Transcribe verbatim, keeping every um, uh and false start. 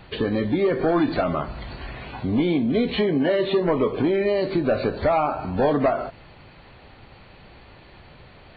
se ne bije po ulicama, mi ničim nećemo doprinijeti da se ta borba